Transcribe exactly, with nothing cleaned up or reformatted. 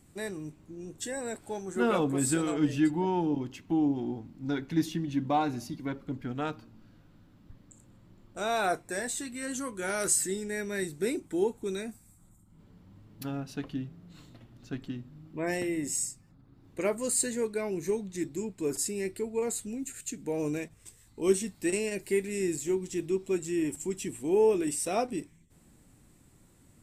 né? Não, não tinha, né, como jogar Não, mas eu, eu profissionalmente, né? digo, tipo, naqueles times de base, assim, que vai pro campeonato. Ah, até cheguei a jogar assim, né? Mas bem pouco, né? Ah, isso aqui. Isso aqui. Mas pra você jogar um jogo de dupla, assim, é que eu gosto muito de futebol, né? Hoje tem aqueles jogos de dupla de futevôlei, sabe?